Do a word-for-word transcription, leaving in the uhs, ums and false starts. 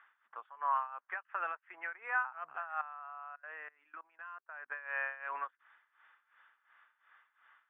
Sono a Piazza della Signoria, uh, è illuminata ed è uno